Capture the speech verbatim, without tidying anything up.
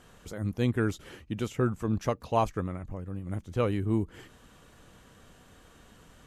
and thinkers. You just heard from Chuck Klosterman. I probably don't even have to tell you who